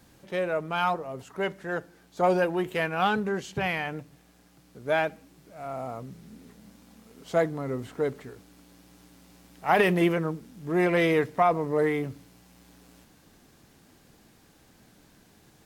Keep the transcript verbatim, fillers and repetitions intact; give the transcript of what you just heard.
amount of Scripture so that we can understand that um, segment of Scripture. I didn't even really, it's probably